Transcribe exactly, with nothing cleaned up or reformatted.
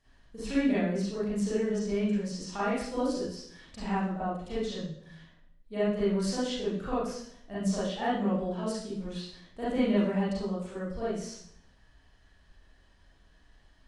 The three berries were considered as dangerous as high explosives to have about the kitchen, yet they were such good cooks and such admirable housekeepers that they never had to look for a place.